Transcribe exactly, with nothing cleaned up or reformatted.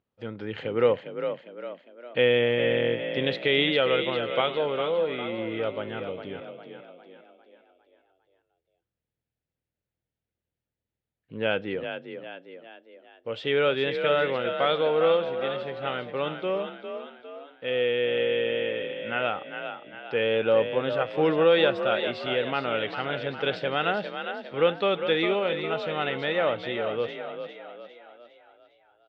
Te dije, bro, eh, tienes que ir y hablar con el Paco, bro, y apañarlo, tío. Ya, tío. Pues sí, bro, tienes que hablar con el Paco, bro, si tienes examen pronto. Eh, nada, te lo pones a full, bro, y ya está. Y si, hermano, el examen es en tres semanas, pronto te digo en una semana y media o así, o dos.